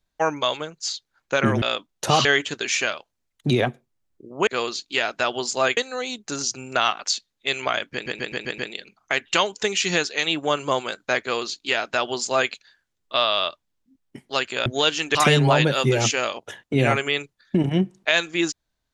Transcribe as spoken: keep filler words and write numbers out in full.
more moments that are Mhm. uh, Top. necessary to the show. Yeah. Which goes, yeah, that was like Winry does not, in my opinion. opinion. I don't think she has any one moment that goes, yeah, that was like, uh, like a legendary Tame highlight moment, of the yeah. show. You know Yeah. what I mean? hmm Envy's